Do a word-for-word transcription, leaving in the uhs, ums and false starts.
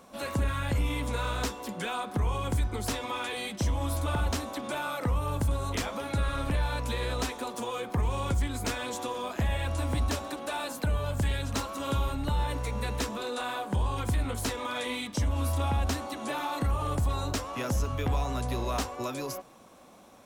Так наивно, от тебя профит, но все мои чувства для тебя рофл. Я бы навряд ли лайкал твой профиль, зная, что это ведет к катастрофе. Ждал твой онлайн, когда ты была в офе, но все мои чувства для тебя рофл. Я забивал на дела, ловил